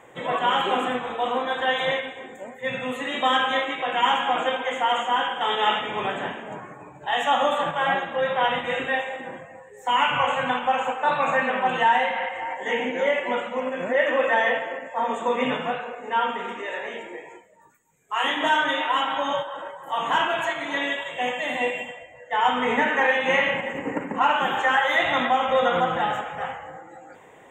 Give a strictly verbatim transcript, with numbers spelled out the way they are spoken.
पचास परसेंट ऊपर होना चाहिए। फिर दूसरी बात ये कि पचास परसेंट के साथ साथ कामयाब भी होना चाहिए। ऐसा हो सकता है कोई तालिब इल्म में साठ परसेंट नंबर सत्तर परसेंट नंबर ले आए लेकिन एक मजमून में फेल हो जाए तो हम उसको भी नंबर इनाम नहीं दे रहे हैं। इसमें आइंदा में आपको और हर बच्चे के लिए कहते हैं कि आप मेहनत करेंगे, हर बच्चा एक नंबर दो नंबर पे आ सकता है।